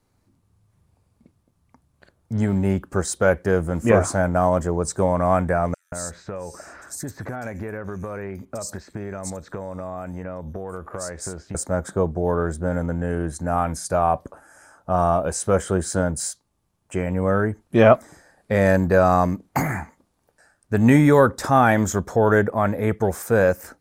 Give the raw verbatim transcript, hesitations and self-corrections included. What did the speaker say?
unique perspective and firsthand yeah. knowledge of what's going on down there. So just to kind of get everybody up to speed on what's going on, you know, border crisis. The U S Mexico border has been in the news nonstop, uh, especially since January. Yeah. And um, the New York Times reported on April fifth